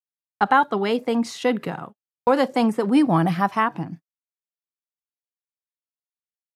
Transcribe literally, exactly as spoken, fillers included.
about the way things should go or the things that we want to have happen.